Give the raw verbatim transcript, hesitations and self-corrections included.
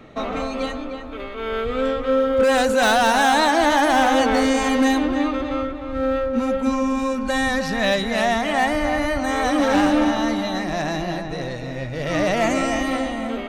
പ്രസാദനം Mukunda ശയന